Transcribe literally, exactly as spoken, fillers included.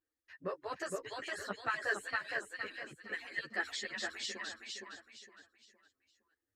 בוא תסביר לי איך הפק הזה מתנהל כך שיש מישהו